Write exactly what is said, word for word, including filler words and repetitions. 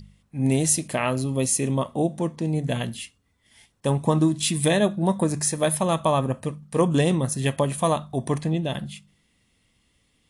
nesse caso vai ser uma oportunidade. Então, quando tiver alguma coisa que você vai falar a palavra problema, você já pode falar oportunidade.